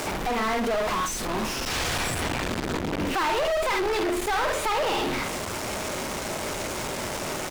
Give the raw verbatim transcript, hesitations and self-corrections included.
And I'm Joe Possible. Friday Assembly was so exciting.